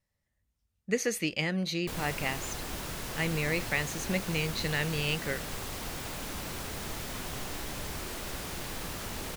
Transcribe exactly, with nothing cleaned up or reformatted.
This is the M G Podcast. I'm Mary Frances McNinch, and I'm the anchor.